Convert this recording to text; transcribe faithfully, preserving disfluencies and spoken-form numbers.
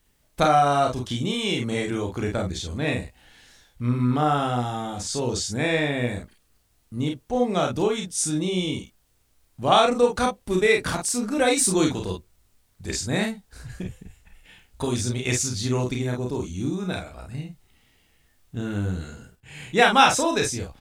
た時にメールをくれたんでしょうね。うん、まあそうですね。日本がドイツにワールドカップで勝つぐらいすごいことですね。小泉 S 次郎的なことを言うならばね。うん。いやまあそうですよ。